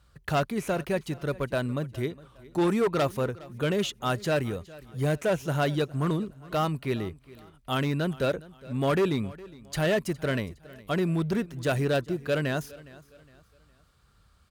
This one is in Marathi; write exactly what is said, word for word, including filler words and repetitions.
खाकीसारख्या चित्रपटांमध्ये कोरिओग्राफर गणेश आचार्य ह्याचा सहाय्यक म्हणून काम केले आणि नंतर मॉडेलिंग, छायाचित्रणे आणि मुद्रित जाहिराती करण्यास